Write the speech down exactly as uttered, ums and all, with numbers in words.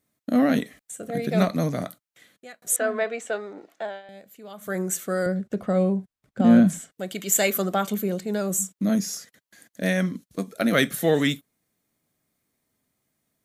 All right. So there I you did go. Not know that. Yeah. So maybe some uh, few offerings for the crow gods. Yeah. Might keep you safe on the battlefield. Who knows? Nice. Um. But anyway, before we